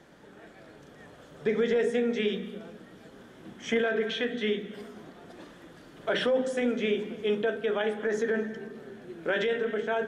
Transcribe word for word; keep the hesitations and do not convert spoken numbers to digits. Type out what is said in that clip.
दिग्विजय सिंह जी, शीला दीक्षित जी, अशोक सिंह जी, इंटक के vice president Rajendra Prasad